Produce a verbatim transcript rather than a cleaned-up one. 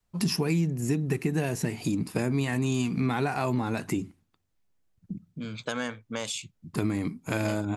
حط شوية زبدة كده سايحين، فاهم؟ يعني معلقة أو معلقتين. مم. تمام ماشي. تمام. ماشي. آه